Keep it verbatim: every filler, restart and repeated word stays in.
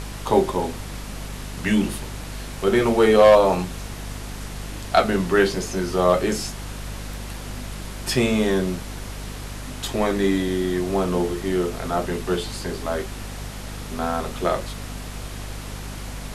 Coco, beautiful. But anyway, um, I've been breasting since uh, it's ten twenty-one over here, and I've been breasting since like nine o'clock.